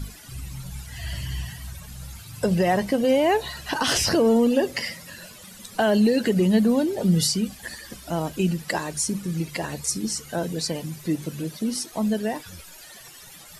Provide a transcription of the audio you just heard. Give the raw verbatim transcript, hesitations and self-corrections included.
Werken weer, als gewoonlijk. Uh, leuke dingen doen, muziek, uh, educatie, publicaties. Uh, er zijn peuterbriefjes onderweg.